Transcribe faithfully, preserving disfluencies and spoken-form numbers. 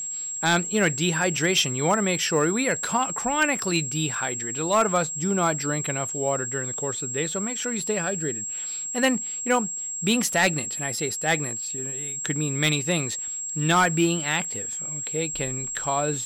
Um, you know, dehydration. You want to make sure we are co- chronically dehydrated. A lot of us do not drink enough water during the course of the day, so make sure you stay hydrated. And then, you know, being stagnant, and I say stagnant, it could mean many things. Not being active, okay, can cause